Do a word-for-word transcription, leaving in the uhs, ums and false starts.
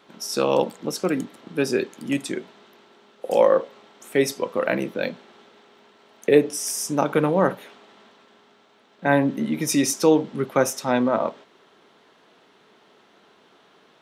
So let's go to visit YouTube or Facebook or anything. It's not gonna work. And you can see it still requests timeout.